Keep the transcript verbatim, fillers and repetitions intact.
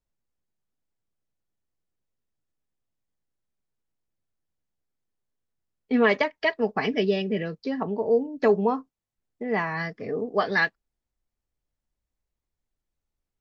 Nhưng mà chắc cách một khoảng thời gian thì được chứ không có uống chung á. Tức là kiểu hoặc là